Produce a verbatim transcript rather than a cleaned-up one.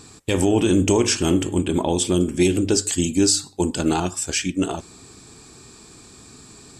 Er wurde in Deutschland und im Ausland während des Krieges und danach verschiedene Arten